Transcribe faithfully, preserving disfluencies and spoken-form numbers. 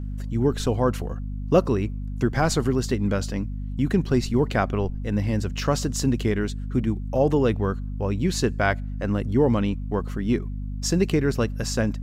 you work so hard for. Luckily, through passive real estate investing, you can place your capital in the hands of trusted syndicators who do all the legwork while you sit back and let your money work for you. Syndicators like Ascent